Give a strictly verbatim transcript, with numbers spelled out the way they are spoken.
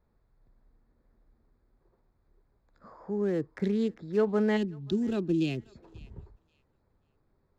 хуе крик ебаная дура блядь